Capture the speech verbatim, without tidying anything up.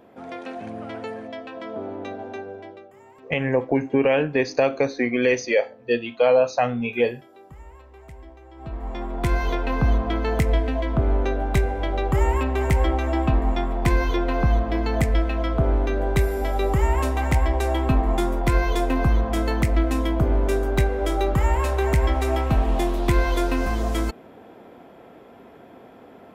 En lo cultural destaca su iglesia, dedicada a San Miguel.